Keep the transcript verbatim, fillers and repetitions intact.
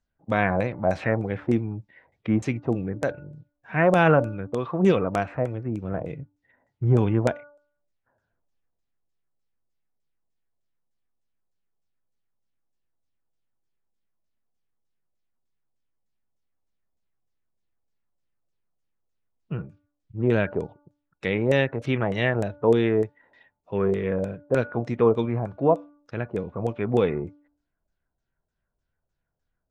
Bà đấy, bà xem một cái phim Ký sinh trùng đến tận hai ba lần rồi, tôi không hiểu là bà xem cái gì mà lại nhiều như vậy. Ừm, như là, kiểu, cái, cái phim này nhá là tôi hồi, ờ tức là công ty tôi là công ty Hàn Quốc, thế là, kiểu, có một cái buổi